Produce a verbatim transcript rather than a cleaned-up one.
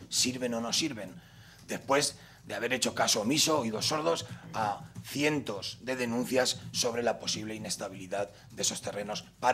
¿Sirven o no sirven? Después de haber hecho caso omiso, oídos sordos, a cientos de denuncias sobre la posible inestabilidad de esos terrenos para